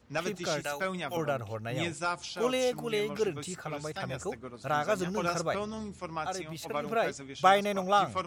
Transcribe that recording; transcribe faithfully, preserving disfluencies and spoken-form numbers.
Flipkart order हरनायाव गले गले गोरोन्थि खालामबाय थानायखौ रागा जोंनो ओंखारबाय आरो बिसोरनिफ्राय बायनाय नंला आं